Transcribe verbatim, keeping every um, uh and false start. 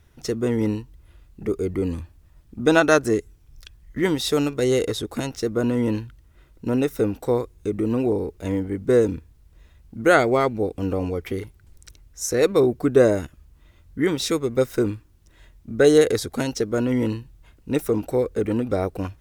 nkyɛ benwin do edu no. Benada de wiem show no bɛyɛ esukwan nkyɛ benwin no ne fam kɔ edu no wɔ enwebebam. Bra wa bɔ ndɔnwɔtwe. Sɛ ba ukuda wiem show bɛba fam bɛyɛ esukwan nkyɛ benwin ne fam kɔ edu no baako.